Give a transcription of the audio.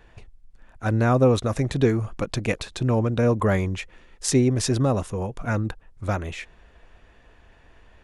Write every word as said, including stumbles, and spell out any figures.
And now there was nothing to do but to get to Normandale Grange, see Missus Mellowthorpe, and vanish.